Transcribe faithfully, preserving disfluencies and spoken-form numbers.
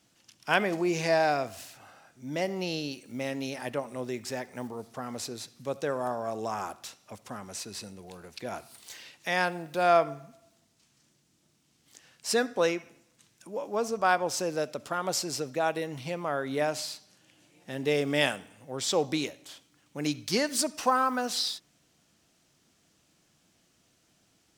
I mean, we have many, many, I don't know the exact number of promises, but there are a lot of promises in the Word of God. And um, simply, what does the Bible say? That the promises of God in him are yes and amen, or so be it. When he gives a promise,